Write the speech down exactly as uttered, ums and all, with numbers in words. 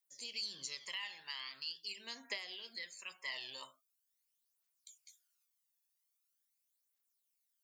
stringe tra le mani il mantello del fratello.